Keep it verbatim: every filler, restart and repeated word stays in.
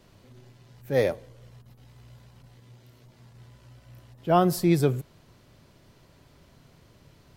fail. John sees a